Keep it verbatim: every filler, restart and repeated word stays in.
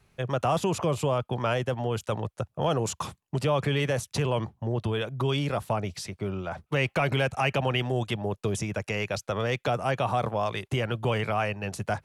En mä taas uskon sua, kun mä itse muistan, mutta mä voin uskoa. Mutta joo, kyllä itse silloin muutui Gojira-faniksi kyllä. Veikkaan kyllä, että aika moni muukin muuttui siitä keikasta. Mä veikkaan, että aika harva oli tiennyt Gojiraa ennen sitä